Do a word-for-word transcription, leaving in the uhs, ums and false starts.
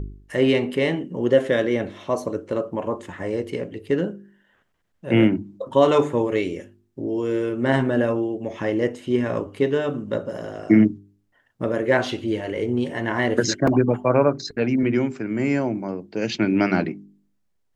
ايا كان، وده فعليا حصلت ثلاث مرات في حياتي قبل كده. آه، امم. استقالة وفورية، ومهما لو محايلات فيها او كده ببقى امم. ما برجعش فيها، لاني انا عارف بس لو كان بيبقى قرارك سليم مليون في المية وما بتبقاش ندمان عليه.